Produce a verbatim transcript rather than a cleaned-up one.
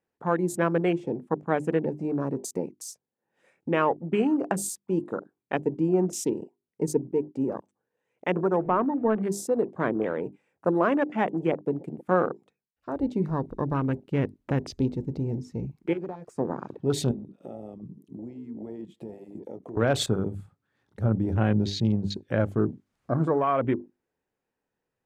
party's nomination for President of the United States. Now, being a speaker at the D N C is a big deal. And when Obama won his Senate primary, the lineup hadn't yet been confirmed. How did you help Obama get that speech at the D N C? David Axelrod. Listen, um, we waged a aggressive kind of behind-the-scenes effort. There was a lot of people